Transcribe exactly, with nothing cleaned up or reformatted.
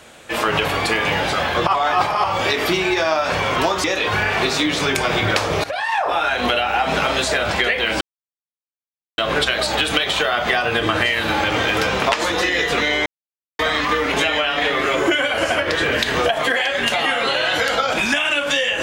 For a different tuning or something. If he uh, wants to get it, is usually when he goes. Fine, but I, I'm, I'm just gonna have to go up there and double check. So just make sure I've got it in my hand, and then, and then I'll wait till you get to me. That way I'll do it real quick. After having to do none of this.